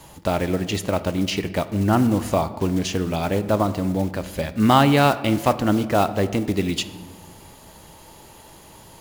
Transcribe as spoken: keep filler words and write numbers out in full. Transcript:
L'ho registrata all'incirca un anno fa col mio cellulare davanti a un buon caffè. Maya è infatti un'amica dai tempi del liceo.